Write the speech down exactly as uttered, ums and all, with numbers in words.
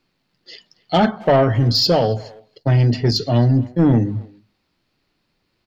Akbar himself planned his own tomb.